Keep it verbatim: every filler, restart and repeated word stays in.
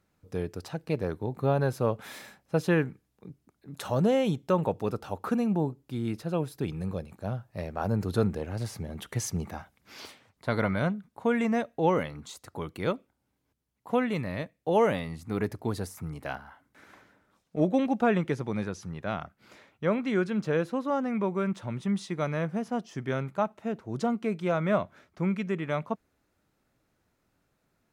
것들도 찾게 되고 그 안에서 사실 전에 있던 것보다 더 큰 행복이 찾아올 수도 있는 거니까 예, 많은 도전들 하셨으면 좋겠습니다. 자, 그러면 콜린의 Orange 듣고 올게요. 콜린의 Orange 노래 듣고 오셨습니다. 오공구팔님께서 보내셨습니다. 영디, 요즘 제 소소한 행복은 점심시간에 회사 주변 카페 도장 깨기 하며 동기들이랑 커피